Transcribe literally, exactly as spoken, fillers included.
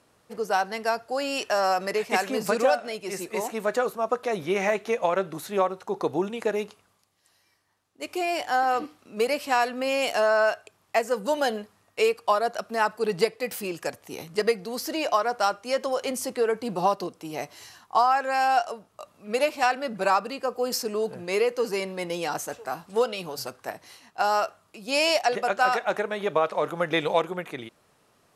गुजारने का कोई आ, मेरे ख्याल में जरूरत नहीं किसी इस, को। इसकी वजह उस्मा पर क्या ये है कि औरत दूसरी औरत को कबूल नहीं करेगी? देखें, मेरे ख्याल में एज अ वुमन एक औरत अपने आप को रिजेक्टेड फील करती है। जब एक दूसरी औरत आती है तो वो इनसिक्योरिटी बहुत होती है, और आ, मेरे ख्याल में बराबरी का कोई सलूक मेरे तो ज़हन में नहीं आ सकता, वो नहीं हो सकता है। आ, ये अलबत्ता अगर, अगर मैं ये बात आर्गुमेंट ले लूँ, आर्गुमेंट के लिए